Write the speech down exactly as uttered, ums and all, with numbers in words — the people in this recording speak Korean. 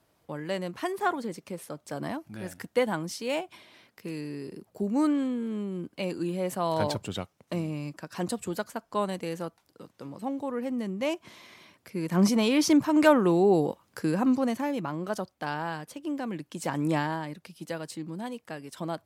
원래는 판사로 재직했었잖아요. 네. 그래서 그때 당시에 그 고문에 의해서 간첩 조작, 네, 그러니까 간첩 조작 사건에 대해서 어떤 뭐 선고를 했는데 그 당신의 일 심 판결로 그 한 분의 삶이 망가졌다, 책임감을 느끼지 않냐 이렇게 기자가 질문하니까 전화